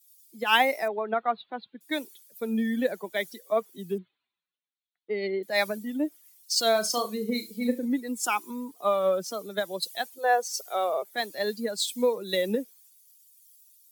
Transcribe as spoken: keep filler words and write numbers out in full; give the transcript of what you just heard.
jeg er jo nok også først begyndt for nylig at gå rigtig op i det. Øh, da jeg var lille, så sad vi he- hele familien sammen og sad med hver vores atlas og fandt alle de her små lande.